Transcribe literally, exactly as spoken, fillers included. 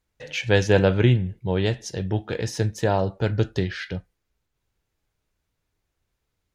Zetg vesa el avrin, mo gliez ei buca essenzial per Battesta.